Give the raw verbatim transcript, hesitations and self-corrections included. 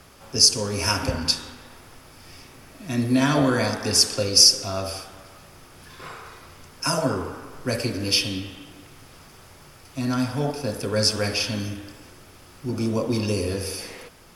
the story happened. And now we're at this place of our recognition. And I hope that the resurrection will be what we live